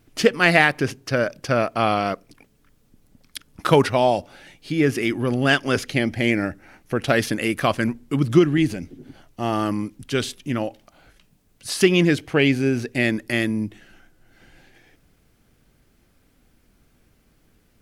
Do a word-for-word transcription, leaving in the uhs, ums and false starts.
tip my hat to to, to uh, Coach Hall. He is a relentless campaigner for Tyson Acuff, and with good reason. Um, just, you know, singing his praises and and